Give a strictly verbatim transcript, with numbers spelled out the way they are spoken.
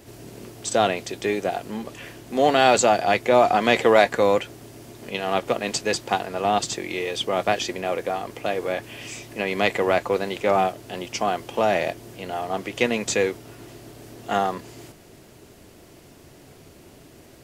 starting to do that. More now as I, I go, I make a record, you know, and I've gotten into this pattern in the last two years where I've actually been able to go out and play, where, you know, you make a record, then you go out and you try and play it, you know, and I'm beginning to um,